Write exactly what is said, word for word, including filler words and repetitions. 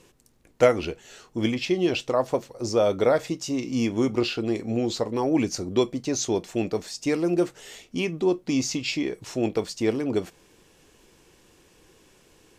Также увеличение штрафов за граффити и выброшенный мусор на улицах до пятисот фунтов стерлингов и до тысячи фунтов стерлингов.